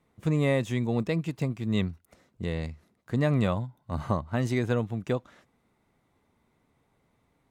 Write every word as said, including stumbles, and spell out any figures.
오프닝의 주인공은 땡큐 땡큐님. 예, 그냥요. 어, 한식의 새로운 품격